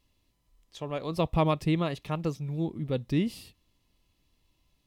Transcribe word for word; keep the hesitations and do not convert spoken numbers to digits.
schon bei uns auch ein paar Mal Thema, ich kannte es nur über dich.